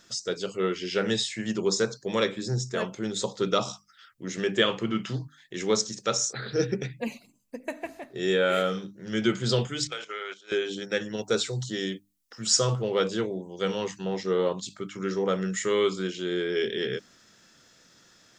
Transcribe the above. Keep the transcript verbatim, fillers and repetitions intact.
C'est-à-dire que j'ai jamais suivi de recette. Pour moi, la cuisine, c'était un Ouais. peu une sorte d'art où je mettais un peu de tout et je vois ce qui se passe. Et, euh, mais de plus en plus, là, je- j'ai j'ai une alimentation qui est plus simple, on va dire, où vraiment je mange un petit peu tous les jours la même chose et j'ai